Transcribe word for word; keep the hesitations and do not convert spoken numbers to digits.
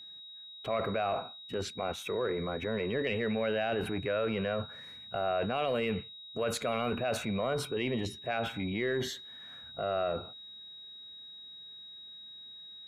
talk about just my story, my journey. And you're going to hear more of that as we go, you know, uh, not only what's gone on the past few months, but even just the past few years. Uh,